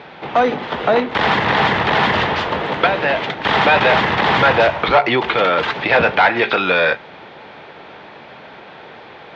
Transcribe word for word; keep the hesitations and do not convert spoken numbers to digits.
أي أي ماذا ماذا ماذا رأيك في هذا التعليق